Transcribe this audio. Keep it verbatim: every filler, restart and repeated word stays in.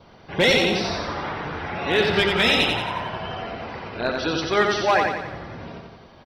Base is McManey. That's his third swipe.